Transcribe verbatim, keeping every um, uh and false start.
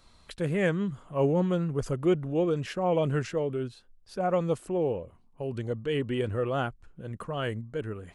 Next to him, a woman with a good woolen shawl on her shoulders sat on the floor, holding a baby in her lap and crying bitterly.